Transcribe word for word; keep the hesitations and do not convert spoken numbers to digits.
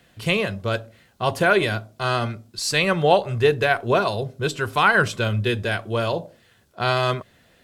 Can, but I'll tell you, um, Sam Walton did that well. Mister Firestone did that well. Um,